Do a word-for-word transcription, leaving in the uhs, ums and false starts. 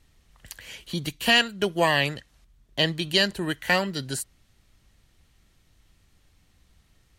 He decanted the wine and began to recount the dis-